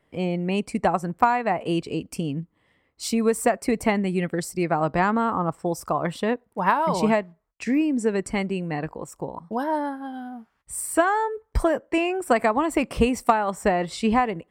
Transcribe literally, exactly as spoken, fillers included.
in May two thousand five at age eighteen. She was set to attend the University of Alabama on a full scholarship. Wow. And she had dreams of attending medical school. Wow. Some pl- things, like I want to say Case File said she had an